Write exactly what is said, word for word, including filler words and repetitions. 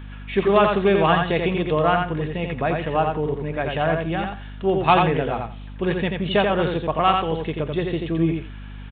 शुक्रवार सुबह वाहन चेकिंग के दौरान पुलिस ने एक बाइक सवार को रोकने का इशारा किया तो वो भागने लगा। पुलिस ने पीछा कर उसे पकड़ा तो उसके कब्जे से चोरी